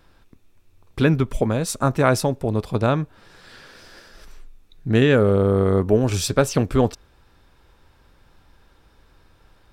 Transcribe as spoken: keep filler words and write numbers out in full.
pleine de promesses, intéressante pour Notre-Dame. Mais euh, bon, je ne sais pas si on peut en